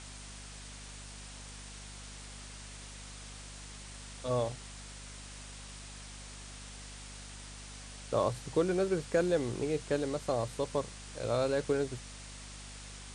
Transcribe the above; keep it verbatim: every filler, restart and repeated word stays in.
اه. ده اصل كل الناس بتتكلم، نيجي نتكلم مثلا على السفر، لا الاقي كل الناس